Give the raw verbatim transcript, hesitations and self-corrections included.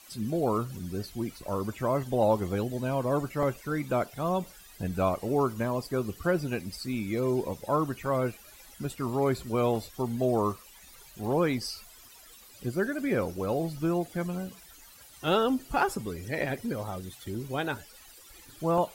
and more in this week's Arbitrage blog, available now at arbitrage trade dot com and .org. Now let's go to the president and C E O of Arbitrage, Mister Royce Wells, for more. Royce, is there going to be a Wells bill coming out? Um, possibly. Hey, I can build houses too. Why not? Well,